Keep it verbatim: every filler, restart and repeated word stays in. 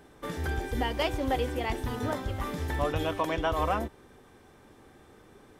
sebagai sumber inspirasi buat kita. Kalau dengar komentar orang,